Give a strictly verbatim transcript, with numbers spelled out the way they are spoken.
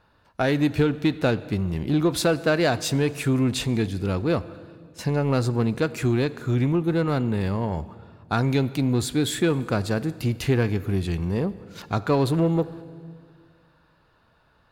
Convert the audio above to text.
아이디 별빛 달빛님, 일곱 살 딸이 아침에 귤을 챙겨주더라고요. 생각나서 보니까 귤에 그림을 그려놨네요. 안경 낀 모습에 수염까지 아주 디테일하게 그려져 있네요. 아까워서 못 먹